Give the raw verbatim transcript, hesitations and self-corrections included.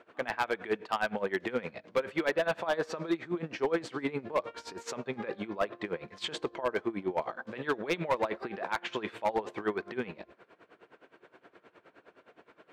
not going to have a good time while you're doing it. But if you identify as somebody who enjoys reading books, it's something that you like doing, it's just a part of who you are, then you're way more likely to actually follow through with doing it.